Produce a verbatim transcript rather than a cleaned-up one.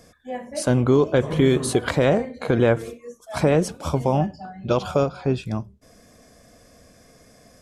Son goût est plus sucré que les fraises provenant d'autres régions.